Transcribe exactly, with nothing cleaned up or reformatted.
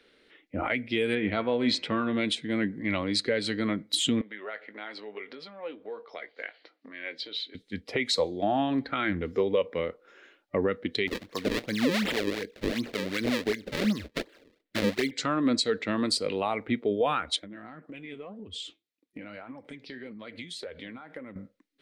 You know, I get it. You have all these tournaments. You're going to, you know, these guys are going to soon be recognizable, but it doesn't really work like that. I mean, it's just, it, it takes a long time to build up a, a reputation for golf, and usually it comes from winning big tournaments. And big tournaments are tournaments that a lot of people watch, and there aren't many of those. You know, I don't think you're going to, like you said, you're not going to